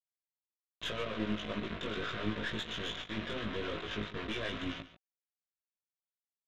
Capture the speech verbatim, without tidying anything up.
Solo algunos convictos dejaron registro escrito de lo que sucedía allí.